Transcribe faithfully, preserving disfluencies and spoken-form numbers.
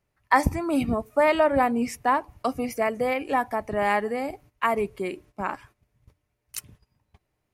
Asimismo fue el organista oficial de la catedral de Arequipa.